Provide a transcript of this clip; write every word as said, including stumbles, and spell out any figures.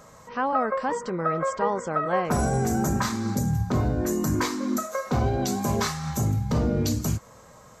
How our customer installs our legs.